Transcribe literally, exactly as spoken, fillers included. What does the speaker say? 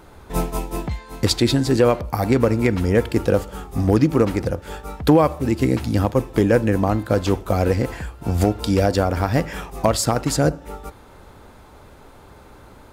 Station से जब आप आगे बढ़ेंगे मेरठ की तरफ, मोदीपुरम की तरफ, तो आपको देखिएगा कि यहाँ पर पिलर निर्माण का जो कार्य है वो किया जा रहा है। और साथ ही साथ